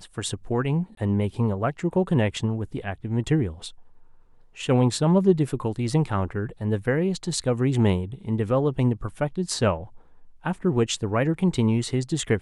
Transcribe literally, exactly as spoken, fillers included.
for supporting and making electrical connection with the active materials, showing some of the difficulties encountered and the various discoveries made in developing the perfected cell, after which the writer continues his description